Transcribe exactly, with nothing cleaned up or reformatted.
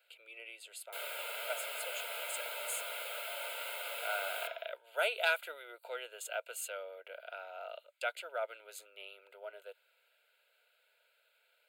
communities responding to pressing social concerns. Uh, right after we recorded this episode, uh, Doctor Robin was named one of the